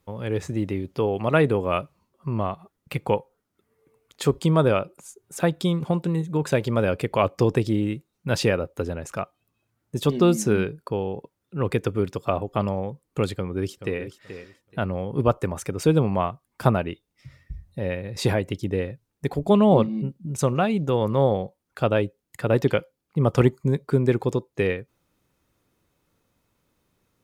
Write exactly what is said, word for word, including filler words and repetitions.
エルエスディー でいうと、まあ、ライドがまあ結構直近までは最近本当にごく最近までは結構圧倒的なシェアだったじゃないですか。でちょっとずつこう、うん、ロケットプールとか他のプロジェクトも出てきてあの奪ってますけど、それでもまあかなり、えー、支配的で、でここの、うん、そのライドの課題課題というか今取り組んでることって